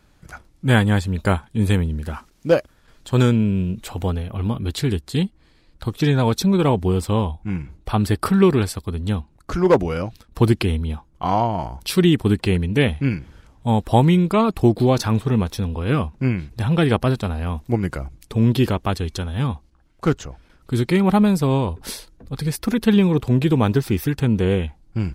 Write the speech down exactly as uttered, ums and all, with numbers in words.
네, 안녕하십니까. 윤세민입니다. 네. 저는 저번에 얼마, 며칠 됐지? 덕질인하고 친구들하고 모여서 음. 밤새 클루를 했었거든요. 클루가 뭐예요? 보드게임이요. 아. 추리 보드게임인데, 음. 어, 범인과 도구와 장소를 맞추는 거예요. 음. 근데 한 가지가 빠졌잖아요. 뭡니까? 동기가 빠져 있잖아요. 그렇죠. 그래서 게임을 하면서 어떻게 스토리텔링으로 동기도 만들 수 있을 텐데, 음.